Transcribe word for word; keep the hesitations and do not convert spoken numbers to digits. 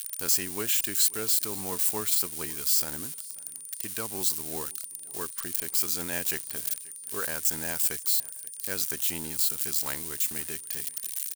As he wished to express still more forcibly this sentiment, he doubles the word, or prefixes an adjective, or adds an affix, as the genius of his language may dictate.